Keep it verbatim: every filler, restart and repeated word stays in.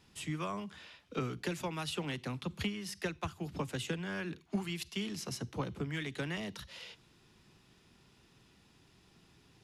suivant, euh, quelle formation a été entreprise, quel parcours professionnel, où vivent-ils, ça, ça pourrait un peu mieux les connaître.